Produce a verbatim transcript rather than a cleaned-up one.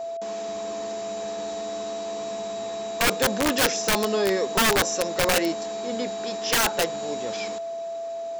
А ты будешь со мной голосом говорить или печатать будешь?